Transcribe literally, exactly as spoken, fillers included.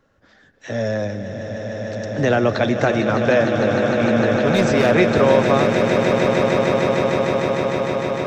Eh, nella località di Nabel in Tunisia ritrova